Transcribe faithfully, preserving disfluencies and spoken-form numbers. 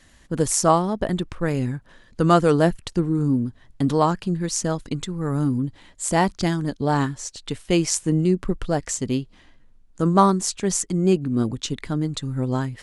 With a sob and a prayer, the mother left the room, and locking herself into her own, sat down at last to face the new perplexity, the monstrous enigma which had come into her life.